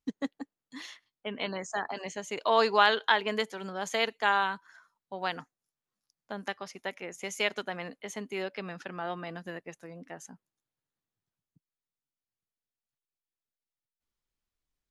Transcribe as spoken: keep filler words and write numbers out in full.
En en esa en esa si o igual alguien estornuda cerca, o bueno, tanta cosita que sí es cierto, también he sentido que me he enfermado menos desde que estoy en casa.